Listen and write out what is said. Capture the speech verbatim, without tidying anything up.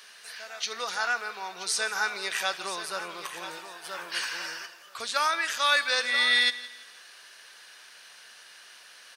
جلو حرم امام حسین هم یه خط روزه رو بخونه. کجا میخوای بری؟